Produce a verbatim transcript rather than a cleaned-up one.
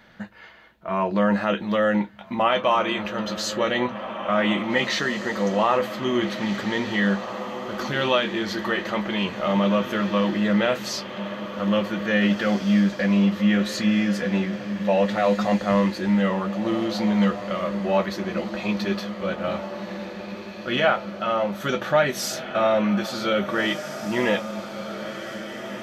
Uh, learn how to learn my body in terms of sweating. Uh, you make sure you drink a lot of fluids when you come in here. But Clearlight is a great company. Um, I love their low E M Fs. I love that they don't use any V O Cs, any volatile compounds in there, or glues, and in their, uh, well, obviously they don't paint it, but uh, but yeah, um, for the price, um, this is a great unit.